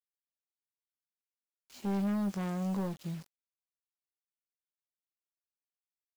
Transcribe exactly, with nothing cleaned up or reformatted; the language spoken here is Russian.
фильм ван гоги.